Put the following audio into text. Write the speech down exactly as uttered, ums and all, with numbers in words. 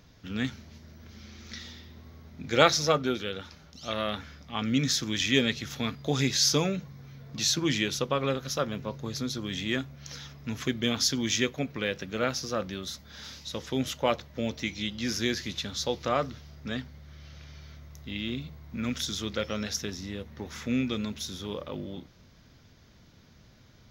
né? Graças a Deus, velho, a, a mini cirurgia, né, que foi uma correção de cirurgia, só pra galera ficar sabendo, para correção de cirurgia, não foi bem uma cirurgia completa, graças a Deus. Só foi uns quatro pontos de dizer que tinha soltado, né? E não precisou daquela anestesia profunda, não precisou o